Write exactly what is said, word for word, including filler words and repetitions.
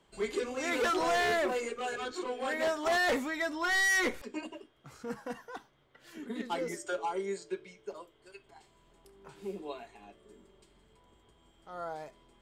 We can leave. We can leave. We can leave. We can leave. I used to. I used to be so good at that. What happened? All right.